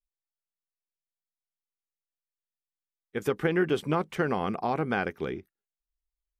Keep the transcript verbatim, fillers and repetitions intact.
If the printer does not turn on automatically,